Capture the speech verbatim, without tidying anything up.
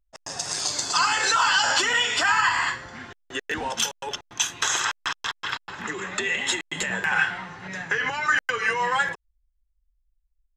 I'm not a kitty cat! Yeah, you are, Bo. You a dead kitty cat. Hey, Mario, you alright?